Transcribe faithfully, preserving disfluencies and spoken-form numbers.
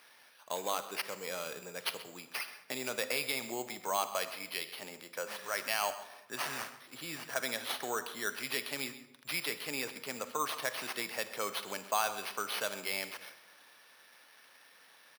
a lot this coming uh, in the next couple weeks. And you know, the A game will be brought by G J Kinney because right now this is he's having a historic year. G J Kinney, G J Kinney has become the first Texas State head coach to win five of his first seven games.